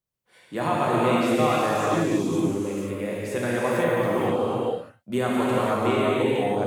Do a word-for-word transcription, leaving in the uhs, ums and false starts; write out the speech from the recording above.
Jag har varit med i stadens huvudfullmäktige sedan jag var femton år. Vi har fått vara med och